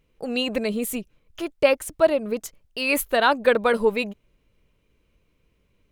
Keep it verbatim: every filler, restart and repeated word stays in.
ਉਮੀਦ ਨਹੀਂ ਸੀ ਕੀ ਟੈਕਸ ਭਰਨ ਵਿੱਚ ਇਸ ਤਰ੍ਹਾਂ ਗੜਬੜ ਹੋਵੇਗੀ।